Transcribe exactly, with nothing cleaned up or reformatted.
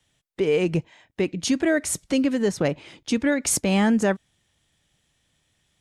big, big. Jupiter, think of it this way. Jupiter expands every